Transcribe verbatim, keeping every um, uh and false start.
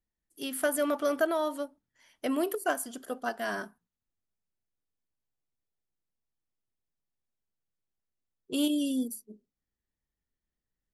e fazer uma planta nova. É muito fácil de propagar. Isso.